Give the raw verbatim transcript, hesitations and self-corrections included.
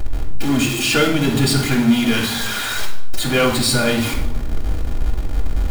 it was showing me the discipline needed to be able to say,